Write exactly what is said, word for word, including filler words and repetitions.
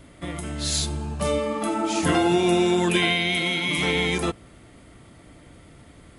Surely